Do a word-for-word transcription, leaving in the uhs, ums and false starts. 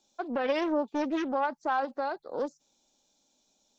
और बड़े होके भी बहुत साल तक उस